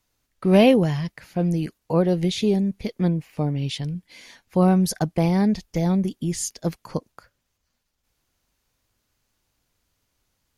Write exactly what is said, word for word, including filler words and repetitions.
Greywacke from the Ordovician-Pitman Formation forms a band down the east of Cook.